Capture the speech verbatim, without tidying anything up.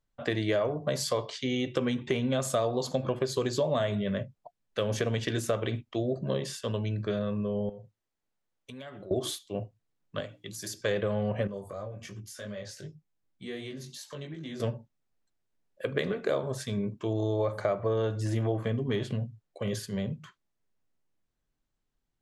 material, mas só que também tem as aulas com professores online, né? Então, geralmente eles abrem turmas, se eu não me engano, em agosto, né? Eles esperam renovar um tipo de semestre e aí eles disponibilizam. É bem legal, assim, tu acaba desenvolvendo mesmo conhecimento.